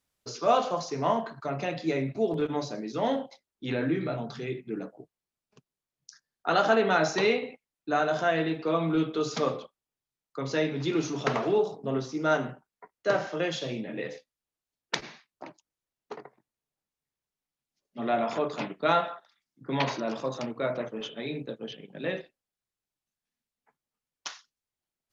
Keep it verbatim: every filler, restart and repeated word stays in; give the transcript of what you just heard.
s'asseoir, forcément, que quelqu'un qui a une cour devant sa maison, il allume à l'entrée de la cour. Halakha le Maaseh, la halakha elle est comme le Tosfot. Comme ça, il nous dit le Shulchan Aruch dans le Siman Tafresh Ayin Aleph. Dans la halachot Hanouka, il commence la halachot Hanouka Tafresh Ayin, Tafresh Ayin Aleph.